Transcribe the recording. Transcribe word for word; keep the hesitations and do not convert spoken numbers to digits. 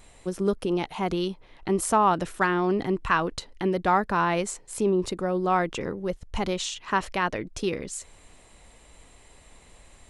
was looking at Hetty and saw the frown and pout and the dark eyes seeming to grow larger with pettish, half-gathered tears.